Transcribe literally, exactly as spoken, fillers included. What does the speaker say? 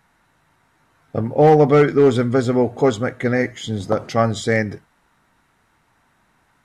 I'm all about those invisible cosmic connections that transcend